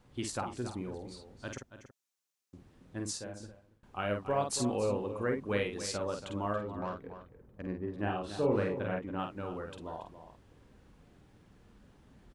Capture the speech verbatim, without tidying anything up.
He stopped his mules, and said, "I have brought some oil a great way to sell at tomorrow's market, and it is now so late that I do not know where to lodge.